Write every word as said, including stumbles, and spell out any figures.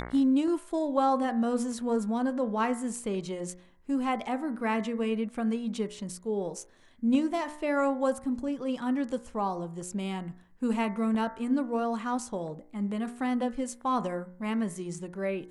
He knew full well that Moses was one of the wisest sages who had ever graduated from the Egyptian schools, knew that Pharaoh was completely under the thrall of this man who had grown up in the royal household and been a friend of his father, Ramesses the Great.